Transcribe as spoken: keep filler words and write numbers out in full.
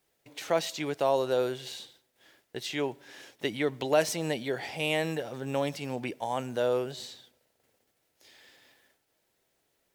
trust you with all of those, that you'll, that your blessing, that your hand of anointing will be on those.